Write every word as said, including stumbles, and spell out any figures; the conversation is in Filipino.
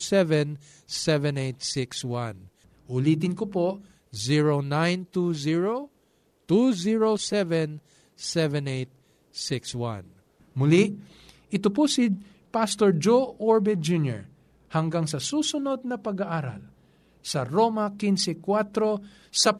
seven, seven eight six one. Ulitin ko po, zero nine two zero, two zero seven, seven eight six one. Muli, ito po si Pastor Joe Orbe Junior Hanggang sa susunod na pag-aaral sa Roma fifteen four sa